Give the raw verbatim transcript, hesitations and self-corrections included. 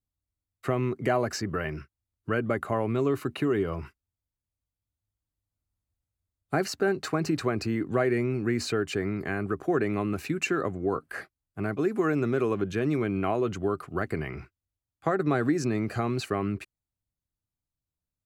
From Galaxy Brain, read by Carl Miller for Curio. I've spent twenty twenty writing, researching, and reporting on the future of work, and I believe we're in the middle of a genuine knowledge work reckoning. Part of my reasoning comes from